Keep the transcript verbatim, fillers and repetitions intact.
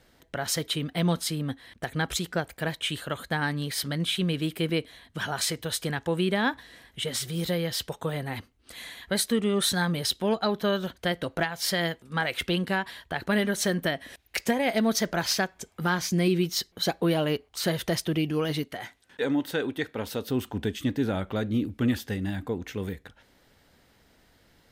prasečím emocím, tak například kratší chrochtání s menšími výkyvy v hlasitosti napovídá, že zvíře je spokojené. Ve studiu s námi je spoluautor této práce Marek Špinka. Tak pane docente, které emoce prasat vás nejvíc zaujaly, co je v té studii důležité? Emoce u těch prasat jsou skutečně ty základní, úplně stejné jako u člověka.